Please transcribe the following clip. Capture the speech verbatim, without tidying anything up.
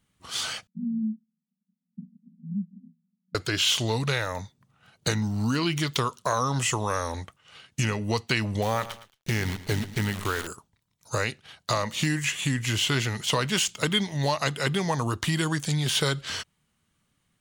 That they slow down and really get their arms around, you know, what they want in an integrator, right? Um, huge, huge decision. So I just, I didn't want, I, I didn't want to repeat everything you said.